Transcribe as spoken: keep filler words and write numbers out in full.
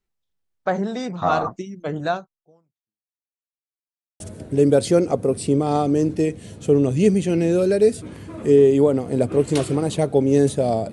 पहली हाँ। भारतीय महिला कौन? La inversión aproximadamente son unos diez millones de dólares eh, y bueno, en las próximas semanas ya comienza